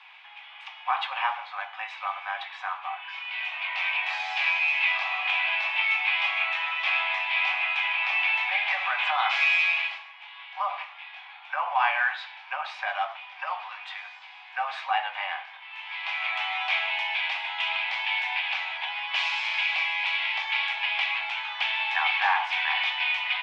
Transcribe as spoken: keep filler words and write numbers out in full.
Watch what happens when I place it on the magic soundbox. Big difference, huh? Look, no wires, no setup, no Bluetooth, no sleight of hand. Now that's magic.